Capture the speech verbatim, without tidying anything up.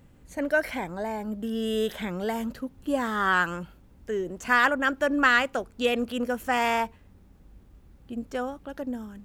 ฉันก็แข็งแรงดีแข็งแรงทุกอย่างตื่นเช้ารดน้ำต้นไม้ตกเย็นกินกาแฟกินโจ๊กแล้วก็นอน